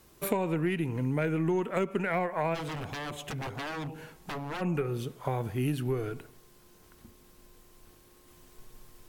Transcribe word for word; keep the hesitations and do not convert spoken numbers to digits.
For the reading, and may the Lord open our eyes and hearts to behold the wonders of his word.